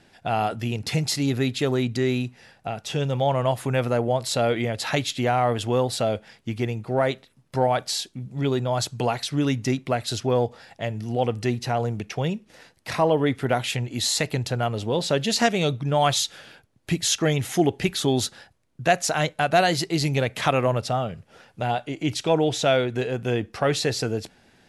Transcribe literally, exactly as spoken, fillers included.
uh, the intensity of each L E D, uh, turn them on and off whenever they want. So, you know, it's H D R as well. So you're getting great brights, really nice blacks, really deep blacks as well, and a lot of detail in between. Color reproduction is second to none as well. So just having a nice screen full of pixels, that's a, uh, that is, isn't going to cut it on its own. Uh, it's got also the the processor that's